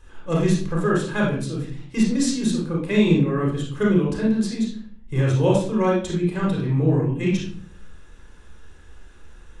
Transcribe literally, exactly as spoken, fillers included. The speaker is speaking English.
of his perverse habits, of his misuse of cocaine, or of his criminal tendencies, he has lost the right to be counted a moral agent.